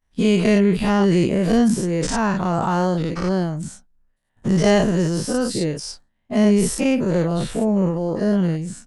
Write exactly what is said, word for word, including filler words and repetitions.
He County eventually attacked on Island Glens. The death of his associates and the escape of formidable enemies.